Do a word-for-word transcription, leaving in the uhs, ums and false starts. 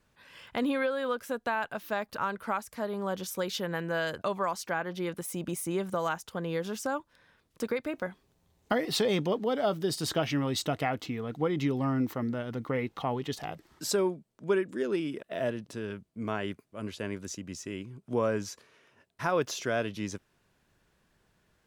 And he really looks at that effect on cross-cutting legislation and the overall strategy of the C B C of the last twenty years or so. It's a great paper. All right. So, Abe, what, what of this discussion really stuck out to you? Like, what did you learn from the, the great call we just had? So what it really added to my understanding of the C B C was how its strategies